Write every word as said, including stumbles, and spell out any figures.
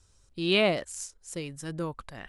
Yes, said the doctor.